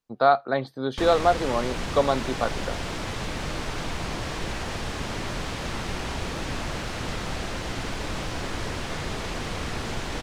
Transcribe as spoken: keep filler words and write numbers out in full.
la institució del matrimoni com antipàtica.